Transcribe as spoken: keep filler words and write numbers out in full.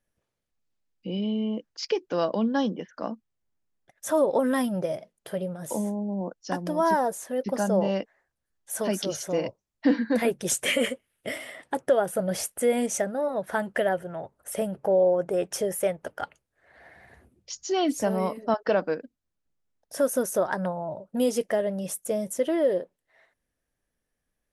えー、チケットはオンラインですか？そう、オンラインで取ります。おー、じゃああともうじ、は、それ時こそ、間でそう待そう機して。そう、待機してあとはその出演者のファンクラブの選考で抽選とか、出演者のフそういう、ァンクラブ。そうそうそう、あの、ミュージカルに出演する